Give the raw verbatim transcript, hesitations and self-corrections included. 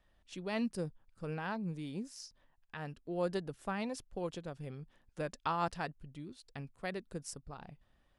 She went to Colnaghi's and ordered the finest portrait of him that art had produced and credit could supply.